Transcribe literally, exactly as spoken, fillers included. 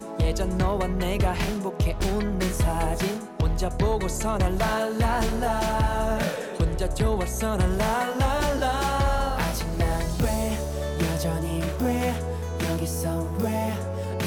예전 너와 내가 행복해 웃는 사진 혼자 보고서 나 랄랄라 혼자 좋았어 나 랄랄라 아직 난 왜 여전히 왜 여기서 왜